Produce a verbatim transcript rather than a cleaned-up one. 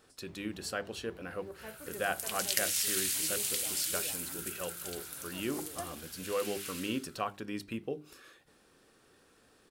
to do discipleship, and I hope that that podcast series, Discipleship Discussions, will be helpful for you. Um, it's enjoyable for me to talk to these people.